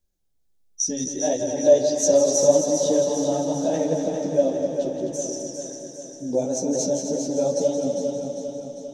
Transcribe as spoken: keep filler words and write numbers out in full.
Sim, sim. É, na verdade, só, só o Cristiano Ronaldo não carrega Portugal, né? Tipo, embora a seleção de Portugal tenha